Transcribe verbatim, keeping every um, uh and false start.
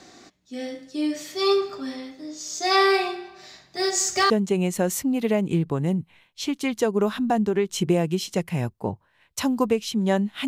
전쟁에서 승리를 한 일본은 실질적으로 한반도를 지배하기 시작하였고 천구백십 년 한